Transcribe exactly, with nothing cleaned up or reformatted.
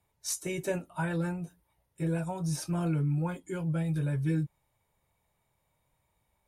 Staten Island est l'arrondissement le moins urbain de la ville.